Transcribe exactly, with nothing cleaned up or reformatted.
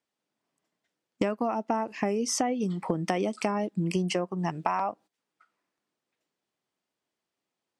有個亞伯喺西營盤第一街唔見左個銀包